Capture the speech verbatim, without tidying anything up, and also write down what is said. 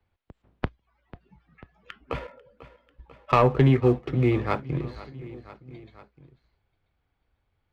How can you hope to gain happiness?